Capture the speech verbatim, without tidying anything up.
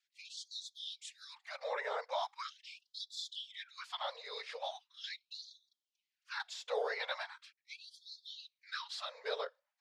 This is Mansfield. Good morning, I'm Bob Welch. It's stated with an unusual I D. That story in a minute. Nelson Miller.